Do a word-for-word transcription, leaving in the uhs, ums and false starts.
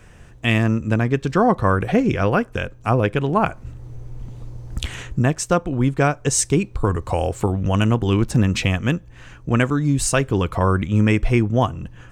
And then I get to draw a card. Hey, I like that. I like it a lot. Next up, we've got Escape Protocol. For one and a blue, it's an enchantment. Whenever you cycle a card, you may pay one.